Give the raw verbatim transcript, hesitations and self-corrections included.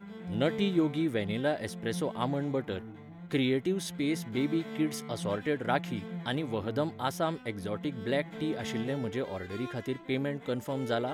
नटी योगी vanilla espresso almond butter, creative space baby kids assorted राखी आनी Vahdam Assam exotic black tea आशिल्ले म्हजे ऑर्डरी खातीर पेमेंट कन्फर्म जाला ?